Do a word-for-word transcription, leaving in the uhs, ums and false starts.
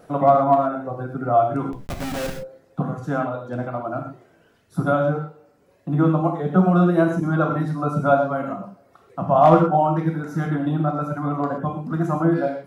ഭാഗമാകാനുള്ള അദ്ദേഹത്തിൻ്റെ ഒരു ആഗ്രഹവും അതിൻ്റെ തുടർച്ചയാണ് ജനഗണമന. സുരാജ് എനിക്ക് നമ്മൾ ഏറ്റവും കൂടുതൽ ഞാൻ സിനിമയിൽ അഭിനയിച്ചിട്ടുള്ള സുരാജുമായിട്ടാണ്. അപ്പോൾ ആ ഒരു ബോണ്ടിങ് തീർച്ചയായിട്ടും ഇനിയും നല്ല സിനിമകളിലൂടെ, ഇപ്പം പുള്ളിക്ക് സമയമില്ല,